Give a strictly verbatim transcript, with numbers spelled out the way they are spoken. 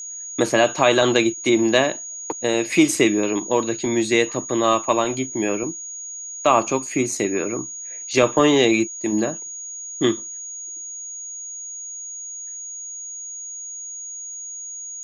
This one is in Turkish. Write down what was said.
Mesela Tayland'a gittiğimde e, fil seviyorum. Oradaki müzeye, tapınağa falan gitmiyorum. Daha çok fil seviyorum. Japonya'ya gittiğimde hı,